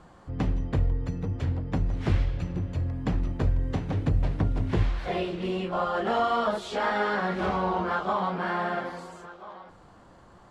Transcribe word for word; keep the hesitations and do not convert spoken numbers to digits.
خیلی بالا شأن و مقام است،